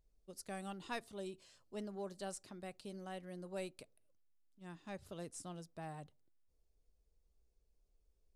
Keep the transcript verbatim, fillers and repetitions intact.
what's going on. Hopefully, when the water does come back in later in the week, you know, hopefully it's not as bad.